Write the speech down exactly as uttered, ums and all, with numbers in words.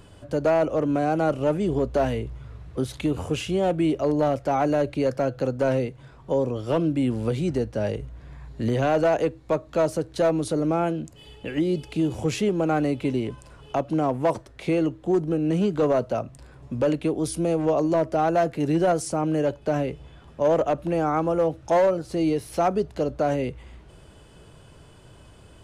अतदाल और मयाना रवी होता है, उसकी खुशियाँ भी अल्लाह ताला की अता करदा है और गम भी वही देता है। लिहाजा एक पक्का सच्चा मुसलमान ईद की खुशी मनाने के लिए अपना वक्त खेल कूद में नहीं गवाता, बल्कि उसमें वो अल्लाह ताला की रिज़ा सामने रखता है और अपने अमल व कौल से ये साबित करता है